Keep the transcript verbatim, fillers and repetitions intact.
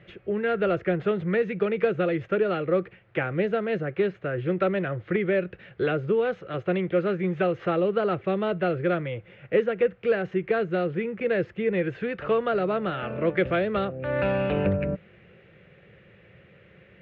Una de les cançons més icòniques de la història del rock, que a més a més aquesta, juntament amb Free Bird, les dues estan incloses dins del Saló de la Fama dels Grammy. És aquest clàssicàs dels Lynyrd Skynyrd, Sweet Home Alabama, Rock F M.